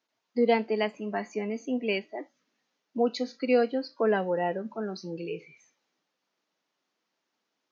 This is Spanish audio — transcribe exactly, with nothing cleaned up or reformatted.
Durante las invasiones inglesas, muchos criollos colaboraron con los ingleses.